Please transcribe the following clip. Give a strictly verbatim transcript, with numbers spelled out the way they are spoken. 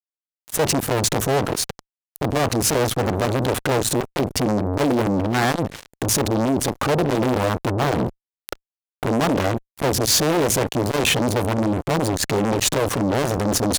thirty-first of August. The party says with a budget of close to eighteen billion rand, the city needs a credible leader at the helm. Kumanda faces serious accusations of running a Ponzi scheme which stole from residents in